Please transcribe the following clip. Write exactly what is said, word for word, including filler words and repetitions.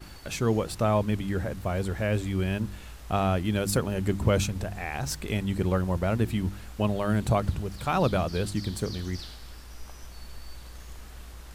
sure what style maybe your advisor has you in. Uh, you know, it's certainly a good question to ask, and you can learn more about it. If you want to learn and talk with Kyle about this, you can certainly reach